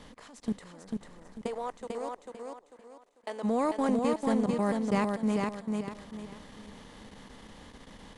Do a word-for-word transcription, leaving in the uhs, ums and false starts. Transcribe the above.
accustomed to her. They want to rule, to rule, and the more one gives them, the more exact, exact, exact.